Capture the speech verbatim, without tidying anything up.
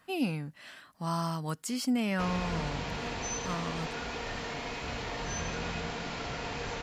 와, 멋지시네요. 어,